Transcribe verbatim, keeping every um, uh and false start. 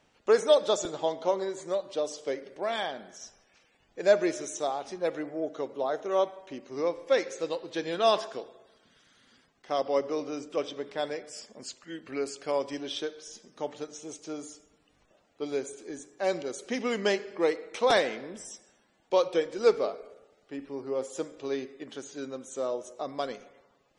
But it's not just in Hong Kong, and it's not just fake brands. In every society, in every walk of life, there are people who are fakes. They're not the genuine article. Cowboy builders, dodgy mechanics, unscrupulous car dealerships, incompetent solicitors. The list is endless. People who make great claims, but don't deliver. People who are simply interested in themselves and money.